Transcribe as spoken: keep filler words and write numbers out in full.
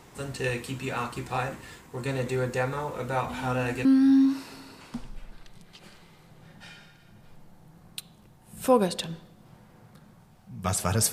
To keep you occupied, we're going to do a demo about how to get... Vorgestern. Was war das